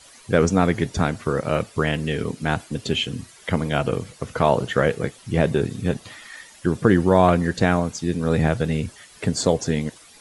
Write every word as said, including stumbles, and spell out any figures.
that was not a good time for a brand new mathematician coming out of, of college, right? Like you had to, you had, you were pretty raw in your talents. You didn't really have any consulting